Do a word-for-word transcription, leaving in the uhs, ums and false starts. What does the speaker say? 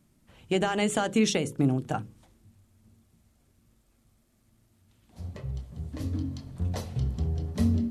jedanaest sati i šest minuta.